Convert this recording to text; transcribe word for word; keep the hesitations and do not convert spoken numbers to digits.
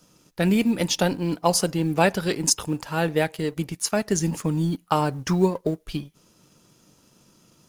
Daneben entstanden außerdem weitere Instrumentalwerke wie die zweite Sinfonie A-Dur op.